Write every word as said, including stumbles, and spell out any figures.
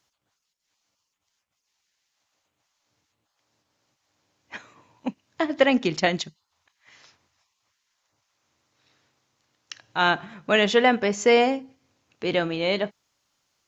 Ah, tranqui, el chancho. Ah, bueno, yo la empecé, pero miré los